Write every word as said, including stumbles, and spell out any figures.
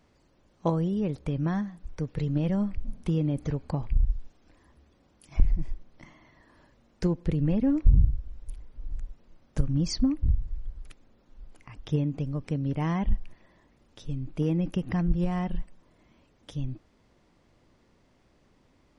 Hoy el tema Tu primero tiene truco. Tu primero, tú mismo. ¿A quién tengo que mirar? ¿Quién tiene que cambiar? ¿Quién